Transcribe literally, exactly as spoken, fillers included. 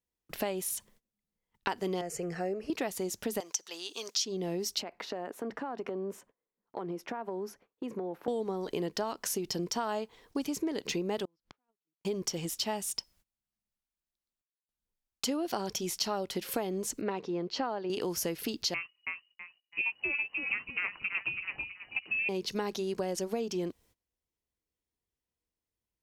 face. At the nursing home, he dresses presentably in chinos, check shirts and cardigans. On his travels, he's more formal in a dark suit and tie, with his military medals pinned to his chest. Two of Artie's childhood friends, Maggie and Charlie, also feature. Age Maggie wears a radiant